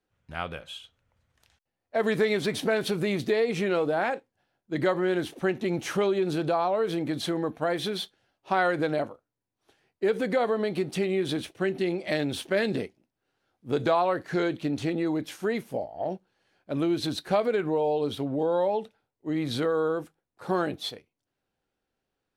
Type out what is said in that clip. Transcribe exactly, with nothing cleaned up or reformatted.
Now this. Everything is expensive these days, you know that. The government is printing trillions of dollars and consumer prices higher than ever. If the government continues its printing and spending, the dollar could continue its free fall and lose its coveted role as the world reserve currency.